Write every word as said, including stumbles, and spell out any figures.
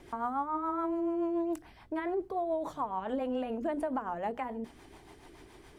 อ๋องั้นกูขอเล็งๆเพื่อนเจ้าบ่าวแล้วกัน